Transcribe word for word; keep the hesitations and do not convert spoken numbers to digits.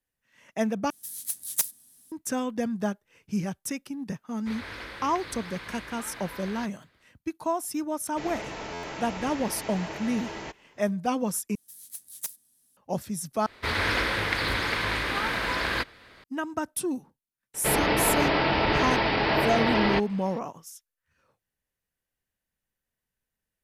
And the Bible tells them that he had taken the honey out of the carcass of a lion because he was aware that that was unclean and that was in of his value. Number two, Samson had very low morals.